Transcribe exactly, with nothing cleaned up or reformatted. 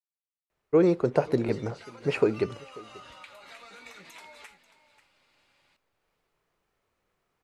روني كنت تحت الجبنة مش فوق الجبنة.